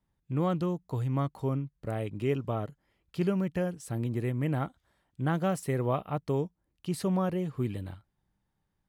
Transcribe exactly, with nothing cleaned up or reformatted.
ᱱᱚᱣᱟ ᱫᱚ ᱠᱳᱦᱤᱢᱟ ᱠᱷᱚᱱ ᱯᱨᱟᱭ ᱜᱮᱞ ᱵᱟᱨ ᱠᱤᱞᱳᱢᱤᱴᱟᱨ ᱥᱟᱸᱜᱤᱧ ᱨᱮ ᱢᱮᱱᱟᱜ ᱱᱟᱜᱟ ᱥᱮᱨᱣᱟ ᱟᱛᱳ ᱠᱤᱥᱟᱢᱟ ᱨᱮ ᱦᱩᱭ ᱞᱮᱱᱟ ᱾